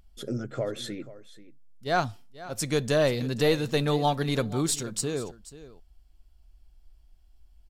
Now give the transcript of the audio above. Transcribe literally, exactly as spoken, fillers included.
in the car seat. Yeah, that's a good day. And the day that they no longer need a booster, too.